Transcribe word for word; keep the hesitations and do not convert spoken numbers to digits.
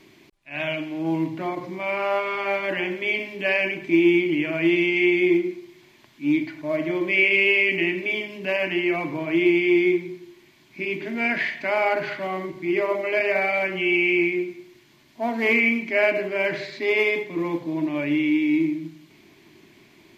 Elmúltak már minden kínjai, itt hagyom én minden javai, hitves társam, fiam, leányi, az én kedves szép rokonai.